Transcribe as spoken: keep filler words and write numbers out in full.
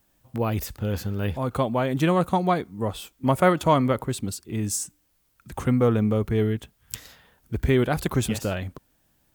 wait, personally. I can't wait. And do you know what I can't wait, Ross? My favourite time about Christmas is the Crimbo Limbo period. The period after Christmas yes. Day.